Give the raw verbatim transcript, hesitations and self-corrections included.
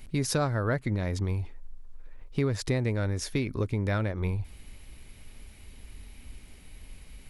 You saw her recognize me. He was standing on his feet looking down at me.